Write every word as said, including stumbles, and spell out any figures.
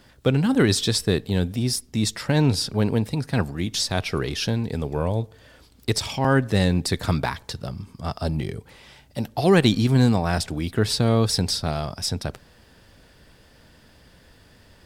But another is just that, you know, these these trends, when, when things kind of reach saturation in the world, it's hard then to come back to them uh, anew. And already, even in the last week or so, since uh, since I